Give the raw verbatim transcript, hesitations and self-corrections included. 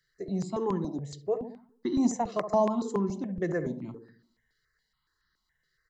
İşte insanın oynadığı bir spor ve insan hataları sonucunda bir bedel ödüyor.